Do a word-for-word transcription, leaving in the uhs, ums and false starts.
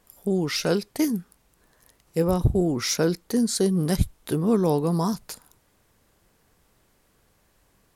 husskjøltin. Jeg var husskjøltin, så jeg nøtte med å lage mat.